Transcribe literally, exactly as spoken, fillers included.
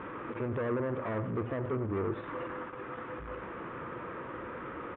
intolerant of dissenting views.